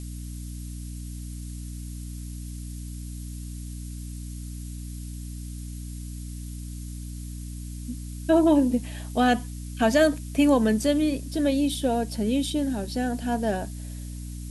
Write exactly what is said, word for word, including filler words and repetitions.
哦，哇，好像听我们这么这么一说，陈奕迅好像他的